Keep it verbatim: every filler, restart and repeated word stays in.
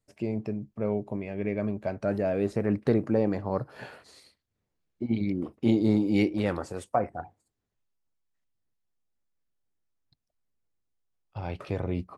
que inten- pruebo comida griega, me encanta, ya debe ser el triple de mejor. Y, y, y, y, y además esos paisajes. Ay, qué rico.